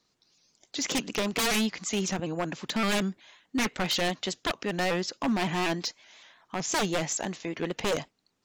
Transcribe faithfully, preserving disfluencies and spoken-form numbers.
Just keep the game going. You can see he's having a wonderful time. No pressure, just pop your nose on my hand. I'll say yes and food will appear.